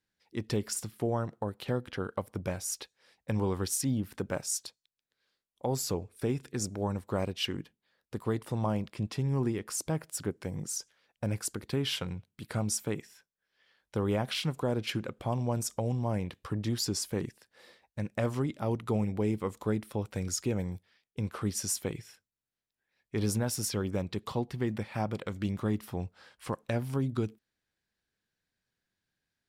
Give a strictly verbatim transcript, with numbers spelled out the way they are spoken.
It takes the form or character of the best and will receive the best. Also, faith is born of gratitude. The grateful mind continually expects good things, and expectation becomes faith. The reaction of gratitude upon one's own mind produces faith, and every outgoing wave of grateful thanksgiving increases faith. It is necessary then to cultivate the habit of being grateful for every good